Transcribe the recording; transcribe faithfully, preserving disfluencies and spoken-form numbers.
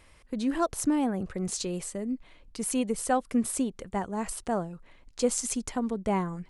Could you help smiling, Prince Jason, to see the self-conceit of that last fellow, just as he tumbled down,